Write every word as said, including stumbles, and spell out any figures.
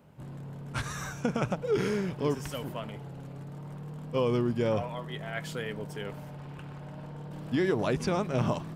This is so funny. Oh, there we go. Oh, are we actually able to? You got your lights on? Oh.